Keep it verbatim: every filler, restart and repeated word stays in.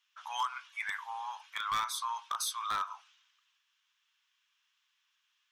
con y dejó el vaso a su lado.